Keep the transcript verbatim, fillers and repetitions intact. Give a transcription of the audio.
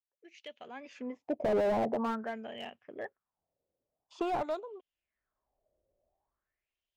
Üçte falan işimiz biter herhalde mangalla alakalı. Şey alalım mı?